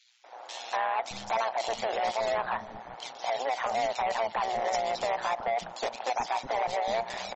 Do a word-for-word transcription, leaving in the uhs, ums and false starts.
ตารางสถิติอะไรพวกนี้ค่ะใช้ทั้งเอใช้ทั้งกันเลยใช่ไหมคะเพื่อเปรียบเทียบอัตราส่วนนี้